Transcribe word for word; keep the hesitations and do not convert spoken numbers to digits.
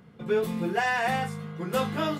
Built to last when love comes